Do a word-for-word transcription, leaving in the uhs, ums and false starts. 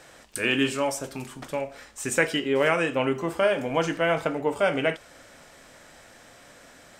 Et les gens, ça tombe tout le temps. C'est ça qui est... Et regardez, dans le coffret, bon, moi j'ai pas eu un très bon coffret, mais là...